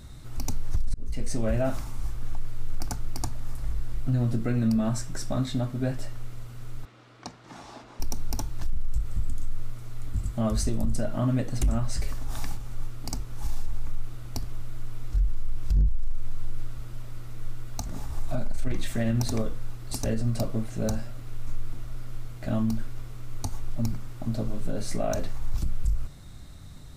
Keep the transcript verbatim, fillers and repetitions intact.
So it takes away that. And I want to bring the mask expansion up a bit. And obviously want to animate this mask. Uh, for each frame, so it stays on top of the cam, on, on top of the slide.